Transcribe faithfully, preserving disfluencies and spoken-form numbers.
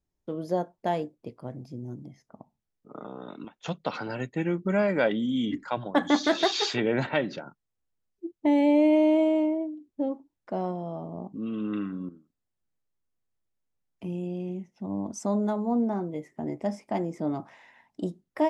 うざったいって感じなんですか？うーん、ま、ちょっと離れてるぐらいがいいかもしれないじゃん。へえ、そっか。うーん。ええ、そう、そんなもんなんですかね。確かにその、いっか